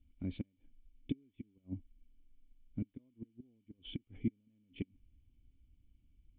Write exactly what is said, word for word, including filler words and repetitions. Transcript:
I said, "Do as you will, and God reward your superhuman energy."